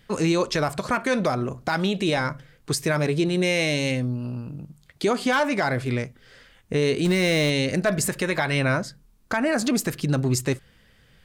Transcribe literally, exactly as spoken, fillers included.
Και ταυτόχρονα ποιο είναι το άλλο. Τα μύτια που στην Αμερική είναι και όχι άδικα ρε φίλε. Είναι, δεν τα πιστεύκεται κανένας. Κανένας δεν πιστεύει να που πιστεύει.